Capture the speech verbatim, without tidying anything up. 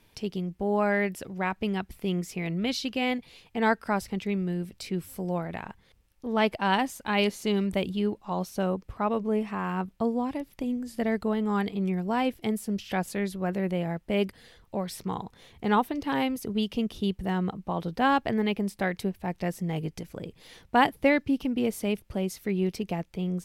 taking boards, wrapping up things here in Michigan, and our cross-country move to Florida. Like us, I assume that you also probably have a lot of things that are going on in your life and some stressors, whether they are big or small. And oftentimes we can keep them bottled up and then it can start to affect us negatively. But therapy can be a safe place for you to get things